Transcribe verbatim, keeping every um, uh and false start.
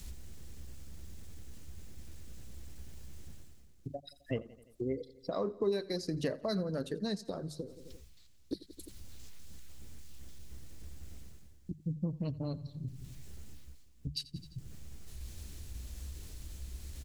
South Korea कैसे, Japan होना चाहिए ना इसका आंसर।